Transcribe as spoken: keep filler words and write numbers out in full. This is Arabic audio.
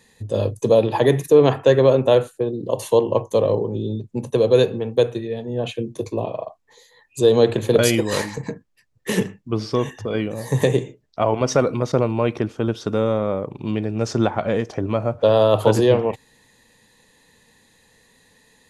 انت بتبقى الحاجات دي بتبقى محتاجة بقى، انت عارف الأطفال أكتر، أو ال... انت تبقى بادئ من بدري يعني عشان تطلع زي مايكل فيليبس كده. ايوه ايوه بالظبط ايوه. او مثلا مثلا مايكل فيليبس ده من الناس اللي حققت حلمها، ده وخدت فظيع.